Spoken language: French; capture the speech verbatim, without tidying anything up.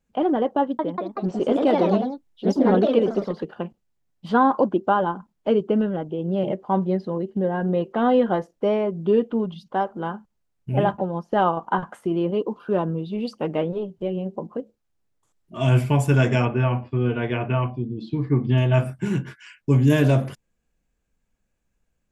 Elle n'allait pas vite, hein. Mais c'est elle qui a donné. Je me suis demandé quel était son secret. Genre, au départ, là, elle était même la dernière. Elle prend bien son rythme, là. Mais quand il restait deux tours du stade, là, elle a Mhm. commencé à à accélérer au fur et à mesure jusqu'à gagner. J'ai rien compris. Ah, je pense qu'elle a gardé un peu, elle a gardé un peu de souffle, ou bien elle a, ou bien elle a